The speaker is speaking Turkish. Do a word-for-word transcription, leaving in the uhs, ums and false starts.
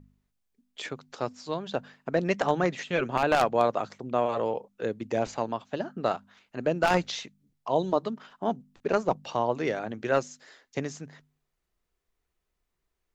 Çok tatsız olmuş da. Ya ben net almayı düşünüyorum. Hala bu arada aklımda var o e, bir ders almak falan da. Yani ben daha hiç almadım ama biraz da pahalı ya. Hani biraz tenisin